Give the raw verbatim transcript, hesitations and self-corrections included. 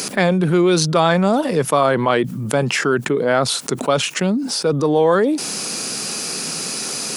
"And who is Dinah, if I might venture to ask the question?" said the Lory.